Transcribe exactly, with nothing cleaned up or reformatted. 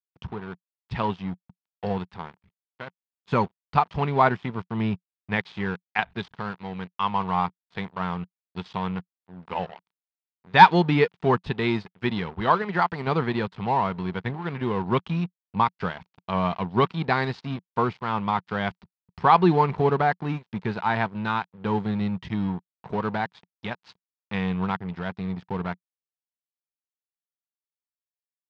Twitter tells you all the time. Okay? So top twenty wide receiver for me next year at this current moment. Amon-Ra Saint Brown, the Sun God. That will be it for today's video. We are going to be dropping another video tomorrow, I believe. I think we're going to do a rookie mock draft, uh, a rookie dynasty first round mock draft. Probably one quarterback league because I have not dove into quarterbacks yet, and we're not going to be drafting any of these quarterbacks